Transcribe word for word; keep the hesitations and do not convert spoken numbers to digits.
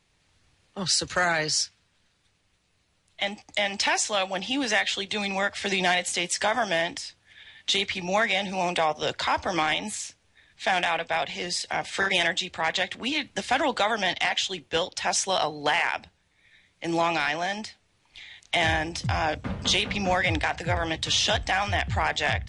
Oh, surprise. And and Tesla, when he was actually doing work for the United States government, J P Morgan, who owned all the copper mines, found out about his uh, free energy project. We had, the federal government actually built Tesla a lab in Long Island, and uh, J P Morgan got the government to shut down that project